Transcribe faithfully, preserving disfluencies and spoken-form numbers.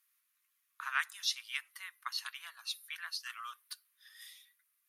Al año siguiente pasaría a las filas del Olot.